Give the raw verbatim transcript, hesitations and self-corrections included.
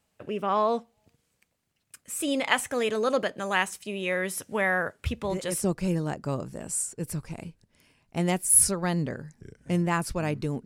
we've all seen escalate a little bit in the last few years, where people just... It's okay to let go of this. It's okay. And that's surrender. Yeah. And that's what I don't